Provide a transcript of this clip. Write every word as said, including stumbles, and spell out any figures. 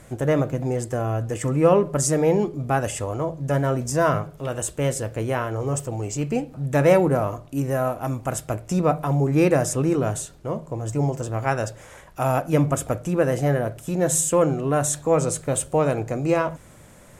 Entenem aquest mes de, de juliol precisament va d'això, no? D'analitzar la despesa que hi ha en el nostre municipi, de veure i de, en perspectiva, amb ulleres liles, no? Com es diu moltes vegades, eh, i en perspectiva de gènere, quines són les coses que es poden canviar.